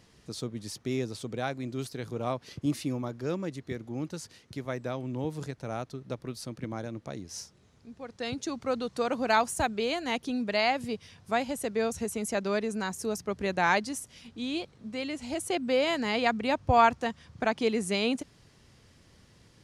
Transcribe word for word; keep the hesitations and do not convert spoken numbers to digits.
sobre despesa, sobre agroindústria rural, enfim, uma gama de perguntas que vai dar um novo retrato da produção primária no país. Importante o produtor rural saber, né, que em breve vai receber os recenseadores nas suas propriedades e deles receber, né, e abrir a porta para que eles entrem.